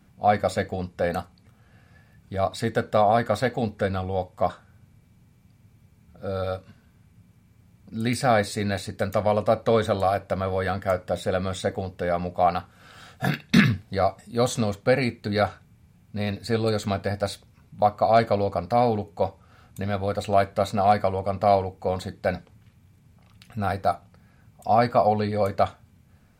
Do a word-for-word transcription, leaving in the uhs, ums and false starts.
aikasekunteina. Ja sitten tämä aikasekunteina luokka ö, lisäisi sinne sitten tavalla tai toisella, että me voidaan käyttää siellä myös sekunteja mukana. Ja jos ne olisi perittyjä, niin silloin jos me tehtäisiin vaikka aikaluokan taulukko, niin me voitaisiin laittaa sinne aikaluokan taulukkoon sitten näitä aikaolioita,